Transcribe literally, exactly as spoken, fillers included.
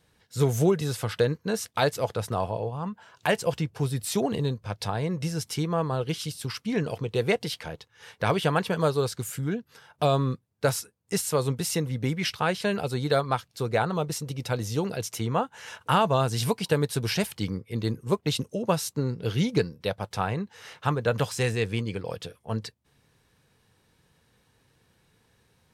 sowohl dieses Verständnis als auch das Know-how haben, als auch die Position in den Parteien, dieses Thema mal richtig zu spielen, auch mit der Wertigkeit. Da habe ich ja manchmal immer so das Gefühl, ähm, dass ist zwar so ein bisschen wie Babystreicheln, also jeder macht so gerne mal ein bisschen Digitalisierung als Thema, aber sich wirklich damit zu beschäftigen, in den wirklichen obersten Riegen der Parteien, haben wir dann doch sehr, sehr wenige Leute. Und